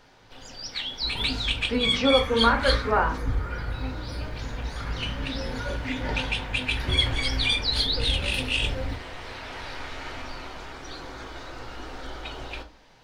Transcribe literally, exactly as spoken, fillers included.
Ты чё, с ума сошла?